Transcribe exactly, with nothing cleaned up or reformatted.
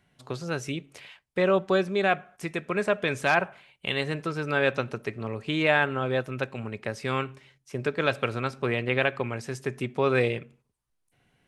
cosas así. Pero pues mira, si te pones a pensar, en ese entonces no había tanta tecnología, no había tanta comunicación. Siento que las personas podían llegar a comerse este tipo de